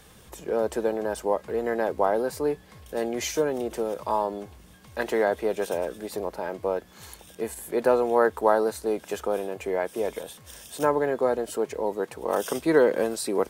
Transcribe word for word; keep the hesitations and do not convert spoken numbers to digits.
uh, to the internet, internet wirelessly, then you shouldn't need to um, enter your I P address every single time. But if it doesn't work wirelessly, just go ahead and enter your I P address. So now we're going to go ahead and switch over to our computer and see what